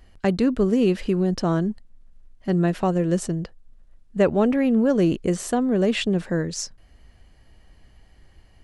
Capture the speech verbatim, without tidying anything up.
I do believe," he went on, and my father listened, "that Wandering Willie is some relation of hers."